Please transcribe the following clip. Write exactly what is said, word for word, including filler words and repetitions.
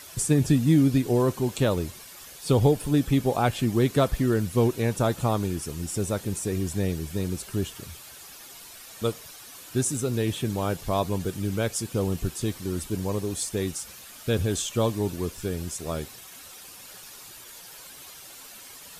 listening to you, the Oracle Kelly. So hopefully people actually wake up here and vote anti-communism. He says I can say his name. His name is Christian. Look, this is a nationwide problem, but New Mexico in particular has been one of those states that has struggled with things like